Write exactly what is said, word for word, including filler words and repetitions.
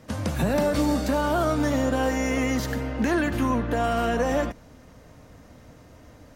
है रूठा मेरा इश्क, दिल टूटा रह